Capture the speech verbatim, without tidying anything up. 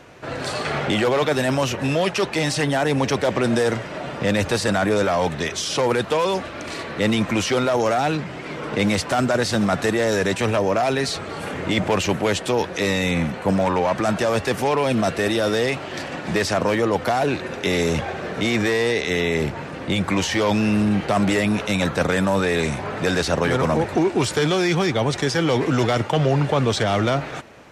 Y yo creo que tenemos mucho que enseñar y mucho que aprender en este escenario de la O C D E, sobre todo en inclusión laboral, en estándares en materia de derechos laborales y por supuesto, eh, como lo ha planteado este foro, en materia de desarrollo local eh, y de eh, inclusión también en el terreno de, del desarrollo Pero, económico. Usted lo dijo, digamos que es el lugar común cuando se habla